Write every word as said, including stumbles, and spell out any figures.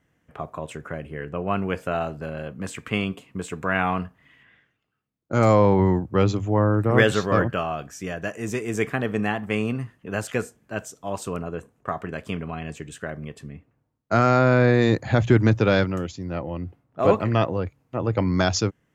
pop culture cred here. The one with uh, the Mister Pink, Mister Brown. Oh, Reservoir Dogs. Reservoir oh. Dogs. Yeah, that is it. Is it kind of in that vein? That's because that's also another property that came to mind as you're describing it to me. I have to admit that I have never seen that one. Oh, but okay. I'm not like not like a massive